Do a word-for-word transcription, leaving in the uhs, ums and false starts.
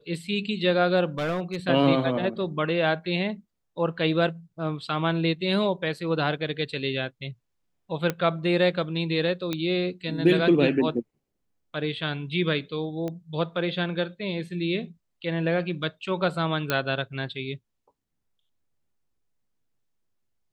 इसी की जगह अगर बड़ों के साथ हाँ देखा जाए हाँ। तो बड़े आते हैं और कई बार अ, सामान लेते हैं और पैसे उधार करके चले जाते हैं, और फिर कब दे रहे कब नहीं दे रहे, तो ये कहने लगा बिल्कुल कि भाई बहुत बिल्कुल। परेशान। जी भाई, तो वो बहुत परेशान करते हैं, इसलिए कहने लगा कि बच्चों का सामान ज्यादा रखना चाहिए।